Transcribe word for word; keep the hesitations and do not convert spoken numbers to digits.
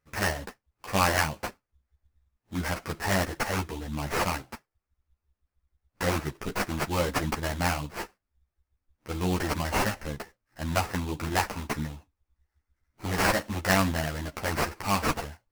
prepared, cry out, "You have prepared a table in my sight." David puts these words into their mouths. "The Lord is my shepherd, and nothing will be lacking to me. He has set me down there in a place of pasture,